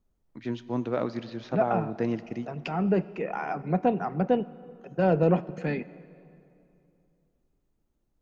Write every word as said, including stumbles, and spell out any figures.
جيمس بوند بقى و007 لا، ودانيال ده انت كريك. عندك عامة عامة، ده ده لوحده كفاية.